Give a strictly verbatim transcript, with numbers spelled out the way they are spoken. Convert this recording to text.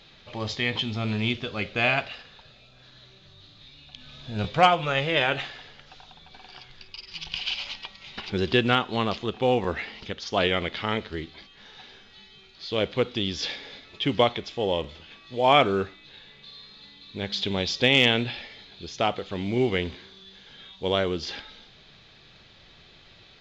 A couple of stanchions underneath it like that. And the problem I had was it did not want to flip over. It kept sliding on the concrete. So I put these two buckets full of water next to my stand to stop it from moving while I was